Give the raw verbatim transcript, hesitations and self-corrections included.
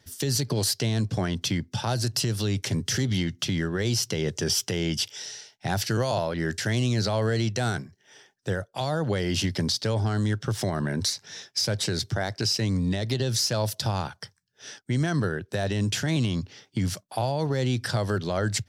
physical standpoint to positively contribute to your race day at this stage. After all, your training is already done. There are ways you can still harm your performance, such as practicing negative self-talk. Remember that in training, you've already covered large